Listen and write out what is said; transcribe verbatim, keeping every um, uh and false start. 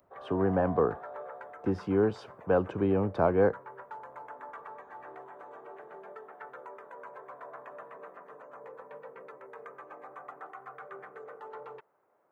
So remember, this year's Weltjubiläumstage